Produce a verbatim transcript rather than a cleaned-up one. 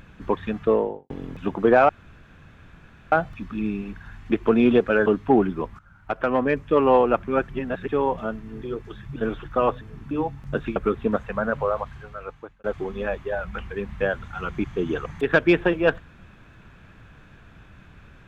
por ciento recuperada y disponible para el público. Hasta el momento lo, las pruebas que tienen hecho han tenido positivos, resultados positivos, así que la próxima semana podamos tener una respuesta de la comunidad ya referente a, a la pista de hielo. Esa pieza ya